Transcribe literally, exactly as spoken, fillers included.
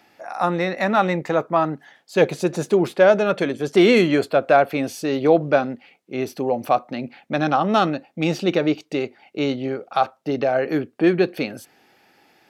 En anledning till att man söker sig till storstäder naturligtvis, det är ju just att där finns jobben i stor omfattning. Men en annan, minst lika viktig, är ju att det där utbudet finns.